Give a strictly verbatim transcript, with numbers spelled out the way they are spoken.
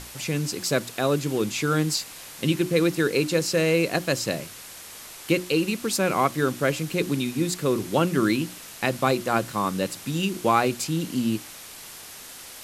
Options accept eligible insurance, and you can pay with your H S A, F S A. Get eighty percent off your impression kit when you use code WONDERY at Byte dot com. That's B Y T E